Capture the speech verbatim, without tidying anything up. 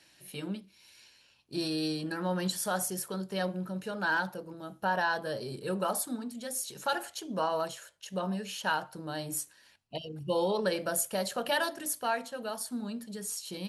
filme. E normalmente eu só assisto quando tem algum campeonato, alguma parada. E eu gosto muito de assistir. Fora futebol, acho futebol meio chato, mas é, vôlei, basquete, qualquer outro esporte eu gosto muito de assistir.